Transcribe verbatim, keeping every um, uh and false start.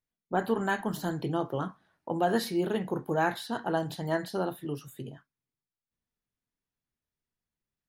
Va tornar a Constantinoble, on va decidir reincorporar-se a l'ensenyança de la filosofia.